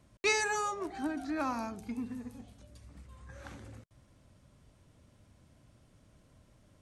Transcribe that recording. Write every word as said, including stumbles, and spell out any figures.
Get him! Good job.